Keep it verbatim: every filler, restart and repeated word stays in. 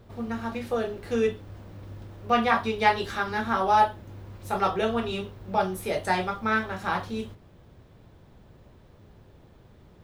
คุณนะคะพี่เฟิร์นคือบอลอยากยืนยันอีกครั้งนะคะว่าสำหรับเรื่องวันนี้บอลเสียใจมากๆนะคะที่